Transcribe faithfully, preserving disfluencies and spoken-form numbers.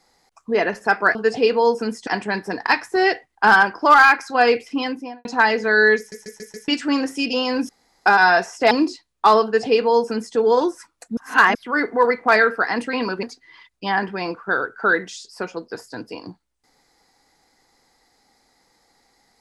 We had a separate the tables and entrance and exit, uh, Clorox wipes, hand sanitizers between the seatings, uh, stand. All of the tables and stools uh, were required for entry and movement, and we encourage social distancing.